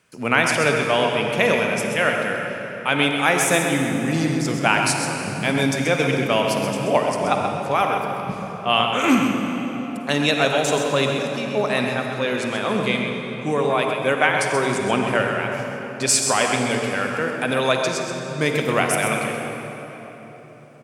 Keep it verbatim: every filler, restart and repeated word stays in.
When I started developing Kaelin as a character, I mean, I sent you reams of backstory, and then together we developed so much more as well, collaboratively. Uh, and yet I've also played with people and have players in my own game who are like, their backstory is one paragraph describing their character, and they're like, just make up the rest, I don't care.